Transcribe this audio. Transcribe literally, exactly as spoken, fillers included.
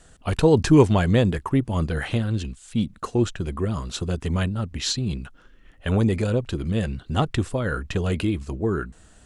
I told two of my men to creep on their hands and feet close to the ground so that they might not be seen, and when they got up to the men, not to fire till I gave the word.